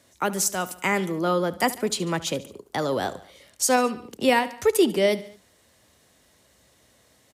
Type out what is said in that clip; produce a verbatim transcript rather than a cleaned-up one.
other stuff, and Lola. That's pretty much it, lol. So, yeah, pretty good.